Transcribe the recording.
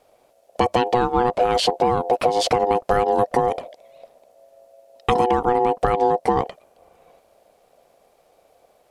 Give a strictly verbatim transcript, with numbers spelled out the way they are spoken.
that they don't want to pass it down because it's going to make Biden look good. And they don't want to make Biden look good.